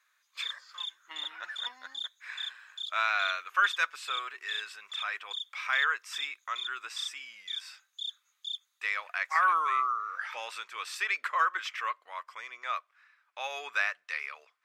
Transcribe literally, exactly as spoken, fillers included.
uh, the first episode is entitled Piracy Under the Seas. Dale accidentally Arr. falls into a city garbage truck while cleaning up. Oh, that Dale.